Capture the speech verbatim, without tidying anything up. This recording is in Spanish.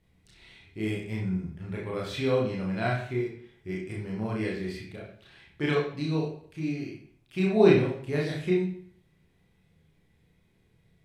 eh, en, en recordación y en homenaje, eh, en memoria a Jessica. Pero digo que qué bueno que haya gente